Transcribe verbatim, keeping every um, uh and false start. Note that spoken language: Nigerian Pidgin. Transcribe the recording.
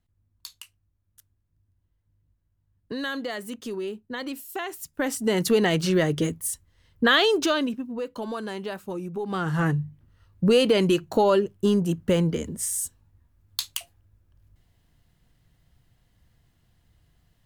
Nnamdi Azikiwe na the first president wey Nigeria get. Na him join the people wey comot Nigeria for Igbo man hand, wey dem dey call independence.